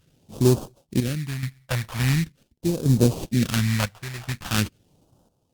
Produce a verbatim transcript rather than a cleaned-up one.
Fluss London and Green, der im Westen einen natürlichen Kreis